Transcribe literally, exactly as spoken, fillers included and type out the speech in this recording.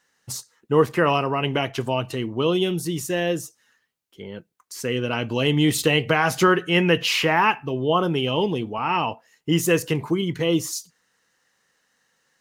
North Carolina running back Javonte Williams, he says. Can't say that I blame you, Stank Bastard. In the chat, the one and the only. Wow. He says, can Kwity Paye